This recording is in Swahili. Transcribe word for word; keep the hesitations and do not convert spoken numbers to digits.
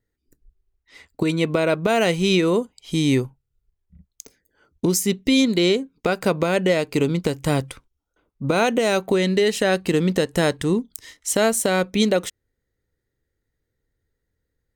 kwenye barabara hiyo hiyo. Usipinde mpaka baada ya kilomita tatu. Baada ya kuendesha kilomita tatu, sasa pinda